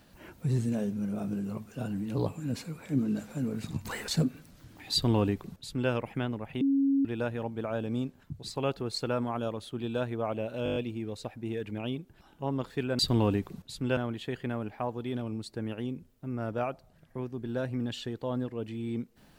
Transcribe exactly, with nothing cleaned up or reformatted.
وزدنا علما وعملا يا رب العالمين. اللهم نسألك علما نافعا ورزقا طيبا. أحسن الله عليكم. بسم الله الرحمن الرحيم. الحمد لله رب العالمين والصلاة والسلام على رسول الله وعلى آله وصحبه أجمعين. اللهم اغفر لنا. أحسن الله عليكم. بسم الله ولشيخنا والحاضرين والمستمعين. أما بعد، أعوذ بالله من الشيطان الرجيم.